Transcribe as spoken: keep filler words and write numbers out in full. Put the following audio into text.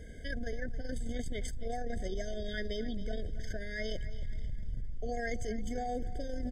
but you're supposed to just explore with a yellow line. Maybe don't try it, or it's a joke.